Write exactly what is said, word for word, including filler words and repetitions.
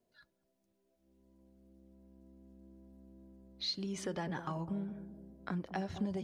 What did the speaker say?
Schließe deine Augen und öffne dich